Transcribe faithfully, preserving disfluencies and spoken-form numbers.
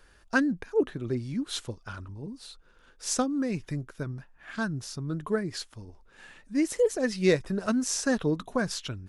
undoubtedly useful animals. Some may think them handsome and graceful. This is as yet an unsettled question.